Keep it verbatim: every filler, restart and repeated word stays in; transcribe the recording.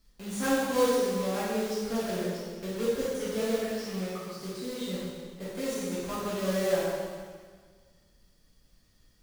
In some courts in the area is prevalent, the repeat together in the Constitution, that this is the Congo era.